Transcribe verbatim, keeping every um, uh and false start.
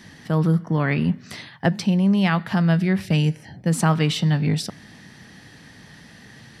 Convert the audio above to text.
filled with glory, obtaining the outcome of your faith, the salvation of your soul.